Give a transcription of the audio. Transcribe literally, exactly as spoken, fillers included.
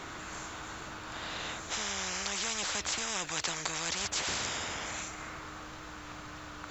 но я не хотела об этом говорить